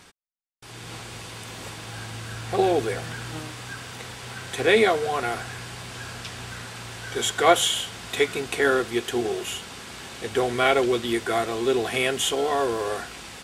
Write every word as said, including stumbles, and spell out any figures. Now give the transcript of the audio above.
Hello there. Today I want to discuss taking care of your tools. It don't matter whether you got a little handsaw or